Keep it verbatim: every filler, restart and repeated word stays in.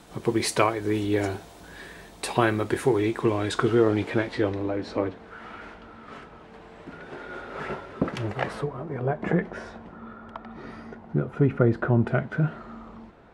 I probably started the uh, timer before we equalised because we were only connected on the low side. I've got to sort out the electrics. We've got a three-phase contactor.